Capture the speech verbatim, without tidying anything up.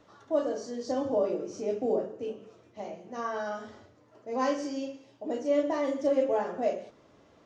或者是生活有一些不稳定，嘿，那没关系，我们今天办就业博览会。